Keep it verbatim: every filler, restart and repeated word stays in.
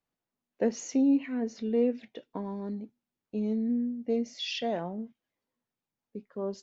The sea has lived on in this shell because